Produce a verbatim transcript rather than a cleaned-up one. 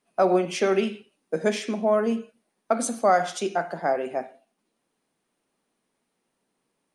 a bhainseoirí, a thuismitheoirí agus a pháistí aca háirithe.